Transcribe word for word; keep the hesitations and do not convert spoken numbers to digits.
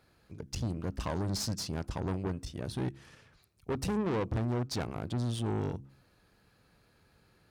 那个 team 的讨论事情啊，讨论问题啊。所以我听我的朋友讲啊，就是说，